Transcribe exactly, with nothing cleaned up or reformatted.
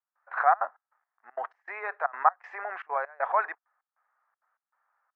מוציא את המקסימום שהוא היה יכול.